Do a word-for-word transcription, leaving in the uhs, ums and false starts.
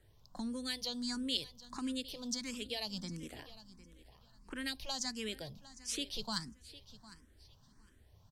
공공안전 위험 및 커뮤니티 문제를 해결하게 됩니다. 그러나 플라자 계획은 시기관,